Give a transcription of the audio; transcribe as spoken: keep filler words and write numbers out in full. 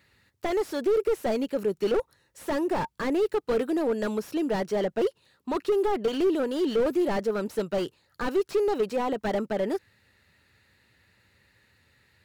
తన సుదీర్ఘ సైనిక వృత్తిలో సంగ అనేక పొరుగున ఉన్న ముస్లిం రాజ్యాలపై, ముఖ్యంగా ఢిల్లీలోని లోధి రాజవంశంపై అవిచ్ఛిన్న విజయాల పరంపరను